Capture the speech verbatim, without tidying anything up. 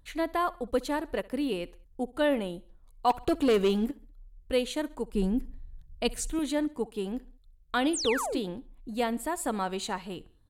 उष्णता उपचार प्रक्रियेत उकळणे, autoclaving, pressure cooking, extrusion cooking आणि टोस्टिंग यांचा समावेश आहे.